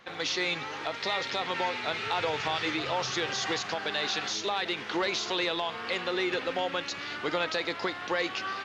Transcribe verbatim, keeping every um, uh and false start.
Machine of Klaus Klavenbach and Adolf Hani, the Austrian-Swiss combination, sliding gracefully along in the lead at the moment. We're going to take a quick break.